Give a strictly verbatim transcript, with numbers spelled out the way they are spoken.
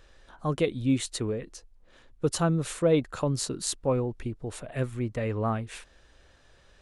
I'll get used to it, but I'm afraid concerts spoil people for everyday life.